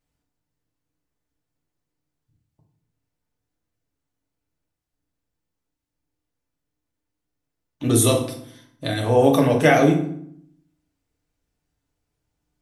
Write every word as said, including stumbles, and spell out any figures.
بالظبط. يعني هو هو كان واقعي قوي.